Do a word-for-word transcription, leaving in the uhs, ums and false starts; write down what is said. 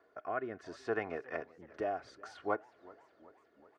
The audience is sitting at, at desks. What